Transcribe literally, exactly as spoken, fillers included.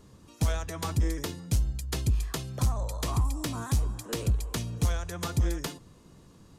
Fire them again. Power on my brain. Fire them again.